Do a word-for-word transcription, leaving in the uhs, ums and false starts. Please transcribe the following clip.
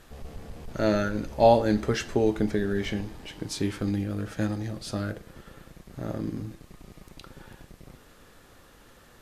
Uh, all in push-pull configuration, as you can see from the other fan on the outside. Um,